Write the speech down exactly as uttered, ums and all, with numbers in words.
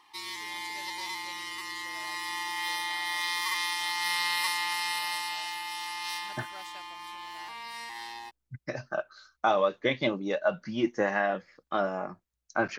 I have to brush up on some of that. Oh, well, Grand Canyon would be a, a beat to have. Uh, I'm sure